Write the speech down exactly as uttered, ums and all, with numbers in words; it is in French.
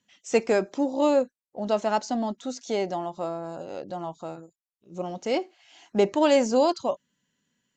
C'est que pour eux, on doit faire absolument tout ce qui est dans leur, heu, dans leur, heu, volonté, mais pour les autres,